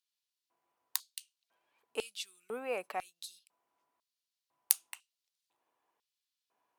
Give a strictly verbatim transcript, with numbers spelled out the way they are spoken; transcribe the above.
Ejò lórí ẹ̀ka igi